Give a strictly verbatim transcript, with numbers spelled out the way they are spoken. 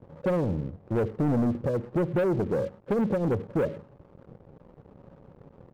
Change was seen in these texts just days ago. Turn down to six.